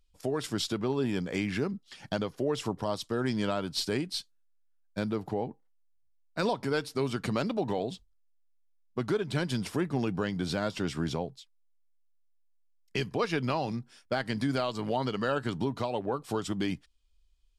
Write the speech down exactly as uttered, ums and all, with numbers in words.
force for stability in Asia and a force for prosperity in the United States, end of quote. And look, that's those are commendable goals, but good intentions frequently bring disastrous results. If Bush had known back in two thousand one that America's blue-collar workforce would be